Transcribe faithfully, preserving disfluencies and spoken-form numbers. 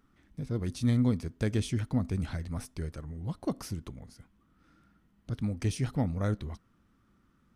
で例えばいちねんごに絶対月収ひゃくまん手に入りますって言われたらもうワクワクすると思うんですよ。だってもう月収ひゃくまんもらえるとわ